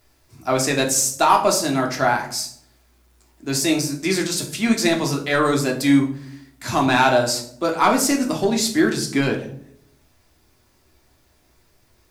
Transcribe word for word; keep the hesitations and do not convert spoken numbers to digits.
I would say, that stop us in our tracks. Those things, these are just a few examples of arrows that do come at us. But I would say that the Holy Spirit is good.